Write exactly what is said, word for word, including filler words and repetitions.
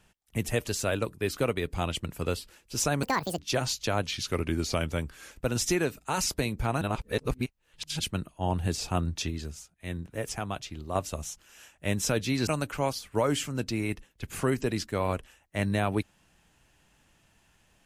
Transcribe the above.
He'd have to say, look, there's got to be a punishment for this. It's the same with God. He's a just judge. He's got to do the same thing. But instead of us being punished, it would be judgment on his son, Jesus. And that's how much he loves us. And so Jesus on the cross rose from the dead to prove that he's God. And now we